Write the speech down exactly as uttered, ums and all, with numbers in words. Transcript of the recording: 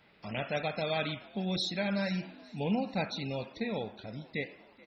あなた方は律法を知らない者たちの手を借りて、